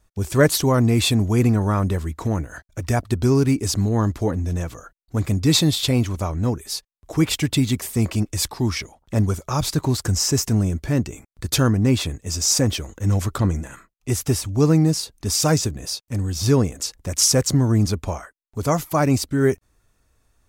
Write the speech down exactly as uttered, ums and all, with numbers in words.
With threats to our nation waiting around every corner, adaptability is more important than ever. When conditions change without notice, quick strategic thinking is crucial. And with obstacles consistently impending, determination is essential in overcoming them. It's this willingness, decisiveness, and resilience that sets Marines apart. With our fighting spirit,